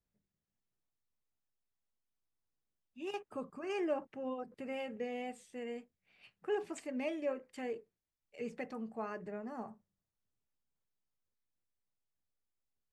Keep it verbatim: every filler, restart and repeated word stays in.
Ecco, quello potrebbe essere, quello fosse meglio, cioè, rispetto a un quadro, no?